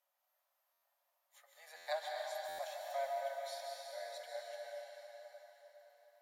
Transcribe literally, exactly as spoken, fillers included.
From these attachments, the fleshy fiber twists in various directions.